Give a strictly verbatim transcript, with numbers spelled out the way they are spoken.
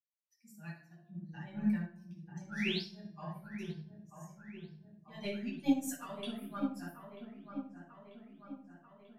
gesagt hat, im kleinen Garten, Kleingarten brauchen wir uns. Ja, der Lieblingsautor von